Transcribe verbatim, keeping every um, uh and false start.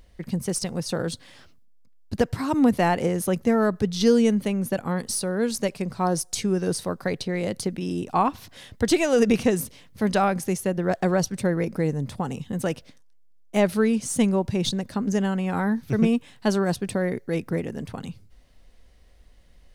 consistent with S I R S. But the problem with that is like there are a bajillion things that aren't S I R S that can cause two of those four criteria to be off, particularly because for dogs, they said the re- a respiratory rate greater than twenty. And it's like every single patient that comes in on E R for me has a respiratory rate greater than twenty.